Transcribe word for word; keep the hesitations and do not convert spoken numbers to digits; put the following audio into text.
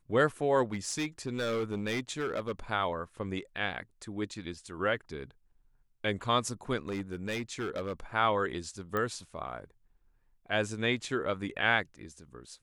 Wherefore we seek to know the nature of a power from the act to which it is directed, and consequently the nature of a power is diversified, as the nature of the act is diversified.